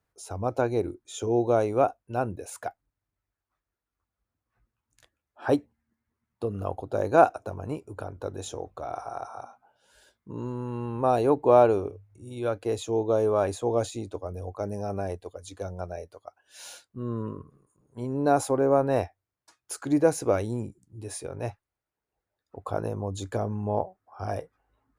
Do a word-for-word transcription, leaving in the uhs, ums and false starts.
妨げる障害は何ですか？はい。どんなお答えが頭に浮かんだでしょうか？うーん、まあよくある言い訳、障害は忙しいとかね、お金がないとか、時間がないとか。うん、みんなそれはね、作り出せばいいんですよね。お金も時間も、はい。